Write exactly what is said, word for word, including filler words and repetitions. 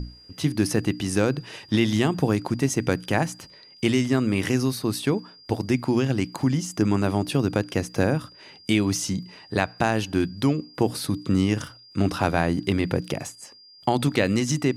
de cet épisode, les liens pour écouter ces podcasts et les liens de mes réseaux sociaux pour découvrir les coulisses de mon aventure de podcasteur et aussi la page de dons pour soutenir mon travail et mes podcasts. En tout cas, n'hésitez